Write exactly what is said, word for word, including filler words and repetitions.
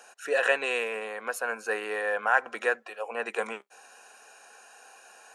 في اغاني مثلا زي معاك بجد، الاغنيه دي جميله.